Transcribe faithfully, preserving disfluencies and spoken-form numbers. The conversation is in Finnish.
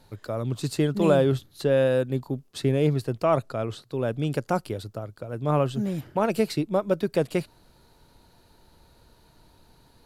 Mutta sitten siinä tulee niin. just se, niinku, siinä ihmisten tarkkailussa tulee, että minkä takia sä tarkkailet. Mä haluaisin, niin. mä aina keksin, mä, mä tykkään, että keksin